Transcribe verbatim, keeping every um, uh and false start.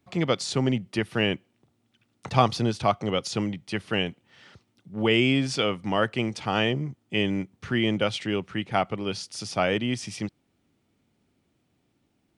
talking about so many different, Thompson is talking about so many different ways of marking time in pre-industrial, pre-capitalist societies. He seems